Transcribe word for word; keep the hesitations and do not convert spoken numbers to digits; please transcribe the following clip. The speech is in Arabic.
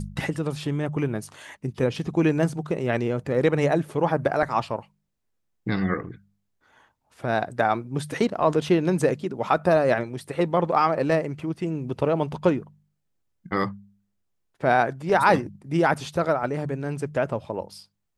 مستحيل تقدر تشيل منها كل الناس. انت لو شلت كل الناس ممكن يعني تقريبا هي ألف روح هتبقى لك عشرة. يا نهار ابيض. فده مستحيل اقدر اشيل الناس اكيد، وحتى يعني مستحيل برضو اعمل لها امبيوتنج بطريقه منطقيه. اه. فدي عادي، اصلا. دي هتشتغل عليها بالنانز بتاعتها وخلاص.